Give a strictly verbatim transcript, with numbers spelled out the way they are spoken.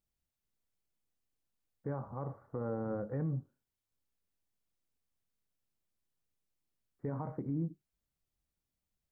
فيها حرف ام؟ فيها حرف اي؟